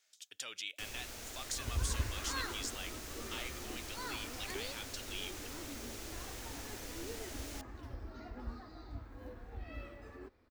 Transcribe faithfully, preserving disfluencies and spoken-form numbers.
Toji, and that fucks him up so much that he's like, I'm going to leave, like, I have to leave.